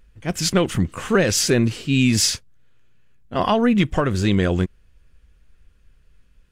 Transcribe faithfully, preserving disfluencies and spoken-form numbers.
I got this note from Chris, and he's... I'll read you part of his email.